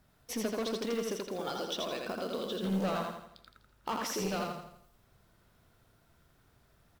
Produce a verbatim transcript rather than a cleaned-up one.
Mislim, košta trideset kuna za čovjeka da dođe do mora. Aksi. Da.